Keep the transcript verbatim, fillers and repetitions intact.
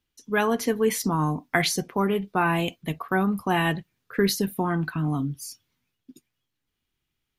relatively small, are supported by the chrome-clad cruciform columns.